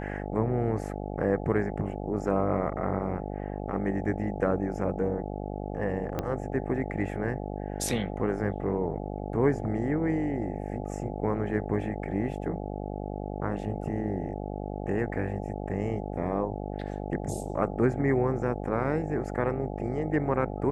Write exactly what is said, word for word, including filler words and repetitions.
Vamos, é, por exemplo, usar a, a medida de idade usada é, antes e depois de Cristo, né? Sim. Por exemplo, dois mil e vinte e cinco anos depois de Cristo, a gente tem o que a gente tem e tal. Tipo, há dois mil anos atrás, os caras não tinham e demoraram